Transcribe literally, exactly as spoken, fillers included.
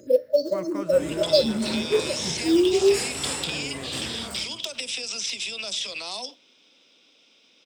Qualcosa di nuovo. Junto à Defesa Civil Nacional